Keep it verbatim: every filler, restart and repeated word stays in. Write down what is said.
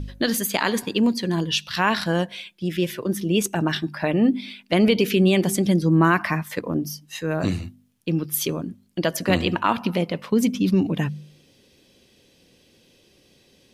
Das ist ja alles eine emotionale Sprache, die wir für uns lesbar machen können, wenn wir definieren, was sind denn so Marker für uns, für mhm. Emotionen. Und dazu gehört mhm. eben auch die Welt der positiven oder